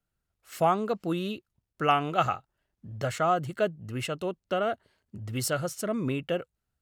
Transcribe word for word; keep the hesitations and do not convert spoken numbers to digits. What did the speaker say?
फाङ्गपुई प्लाङ्गः दशाधिकद्विशतोत्तरद्विसहस्रं metre